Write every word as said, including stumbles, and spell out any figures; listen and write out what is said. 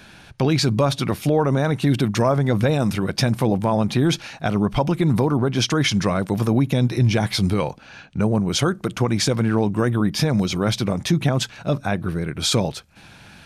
Police have busted a Florida man accused of driving a van through a tent full of volunteers at a Republican voter registration drive over the weekend in Jacksonville. No one was hurt, but twenty-seven-year-old Gregory Tim was arrested on two counts of aggravated assault.